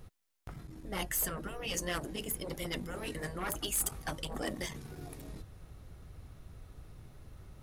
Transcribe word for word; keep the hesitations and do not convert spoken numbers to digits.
Maxim Brewery is now the biggest independent brewery in the north east of England.